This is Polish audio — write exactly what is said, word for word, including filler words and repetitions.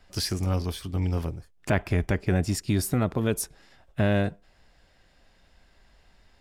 To się znalazło wśród nominowanych. Takie, takie naciski. Justyna, powiedz, e,